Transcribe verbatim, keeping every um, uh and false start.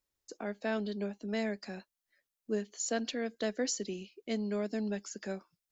are found in North America, with center of diversity in northern Mexico.